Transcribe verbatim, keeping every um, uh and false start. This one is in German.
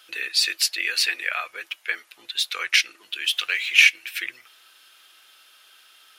setzte er seine Arbeit beim bundesdeutschen und österreichischen Film